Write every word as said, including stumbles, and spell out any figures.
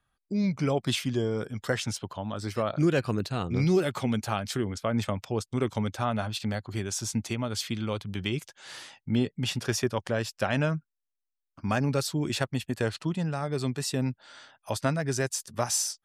unglaublich viele Impressions bekommen. Also ich war nur der Kommentar, ne? Nur der Kommentar, Entschuldigung, es war nicht mal ein Post, nur der Kommentar. Und da habe ich gemerkt, okay, das ist ein Thema, das viele Leute bewegt. Mir, mich interessiert auch gleich deine Meinung dazu. Ich habe mich mit der Studienlage so ein bisschen auseinandergesetzt, was